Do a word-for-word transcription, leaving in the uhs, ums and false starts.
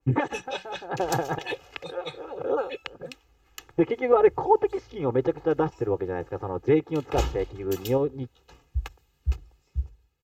で、結局あれ、公的資金をめちゃくちゃ出してるわけじゃないですか、その税金を使って、結局に、